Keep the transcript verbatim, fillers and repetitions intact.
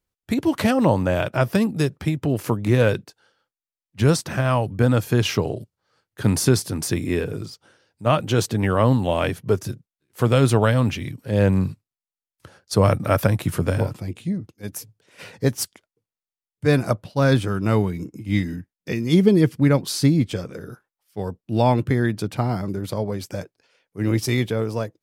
people count on that. I think that people forget just how beneficial consistency is, not just in your own life, but to, for those around you. And so I, I thank you for that. Well, thank you. It's, it's been a pleasure knowing you. And even if we don't see each other for long periods of time, there's always that when we see each other, it's like,